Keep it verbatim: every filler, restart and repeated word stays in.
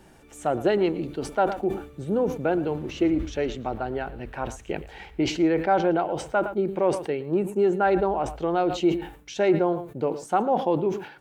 Wsadzeniem ich do statku znów będą musieli przejść badania lekarskie. Jeśli lekarze na ostatniej prostej nic nie znajdą, astronauci przejdą do samochodów,